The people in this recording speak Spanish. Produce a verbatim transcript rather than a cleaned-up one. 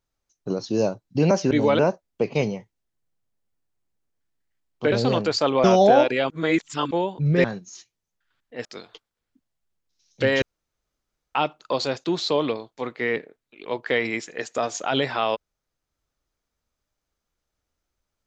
de la ciudad, de una Pero igual, ciudad pequeña pero eso no te todavía. salva, te No daría medio tiempo me de avance. esto. Pero, ah, o sea, es tú solo, porque, ok, es- estás alejado